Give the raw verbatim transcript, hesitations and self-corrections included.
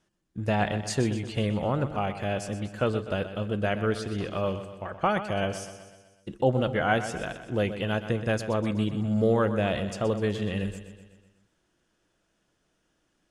that until you came on the podcast, and because of that, of the diversity of our podcast, it opened up your eyes to that. Like, and I think that's why we need more of that in television and in